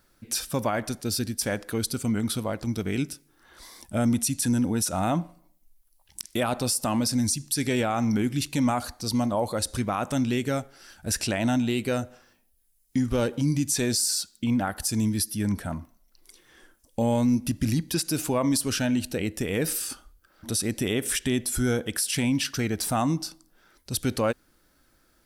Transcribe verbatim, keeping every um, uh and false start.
verwaltet also die zweitgrößte Vermögensverwaltung der Welt äh, mit Sitz in den U S A. Er hat das damals in den siebziger Jahren möglich gemacht, dass man auch als Privatanleger, als Kleinanleger über Indizes in Aktien investieren kann. Und die beliebteste Form ist wahrscheinlich der E T F. Das E T F steht für Exchange Traded Fund. Das bedeutet,